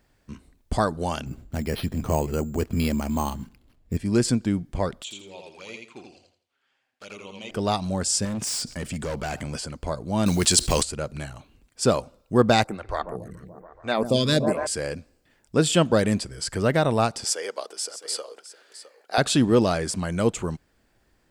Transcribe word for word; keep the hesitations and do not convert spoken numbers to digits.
part one, I guess you can call it, with me and my mom. If you listen through part two all the way, cool. But it'll make a lot more sense if you go back and listen to part one, which is posted up now. So we're back in the proper order. Now, with all that being said, let's jump right into this because I got a lot to say about this episode. I actually realized my notes were